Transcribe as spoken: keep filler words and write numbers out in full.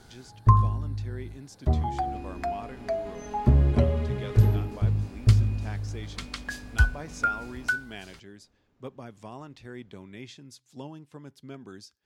largest voluntary institution of our modern world, bound together not by police and taxation, not by salaries and managers, but by voluntary donations flowing from its members